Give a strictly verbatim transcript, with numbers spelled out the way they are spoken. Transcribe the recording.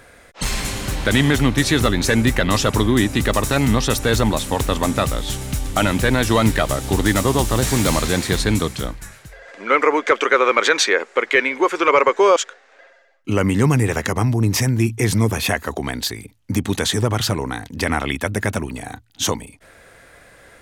Tenim més notícies de l'incendi que no s'ha produït i que, per tant, no s'ha estès amb les fortes ventades. En antena, Joan Cava, coordinador del telèfon d'emergència cent i dotze. No hem rebut cap trucada d'emergència, perquè ningú ha fet una barbacoa. La millor manera d'acabar amb un incendi és no deixar que comenci. Diputació de Barcelona, Generalitat de Catalunya. Som-hi.